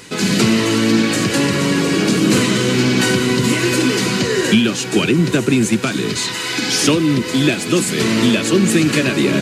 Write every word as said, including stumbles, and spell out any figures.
Los cuarenta principales. Son las doce, las once en Canarias.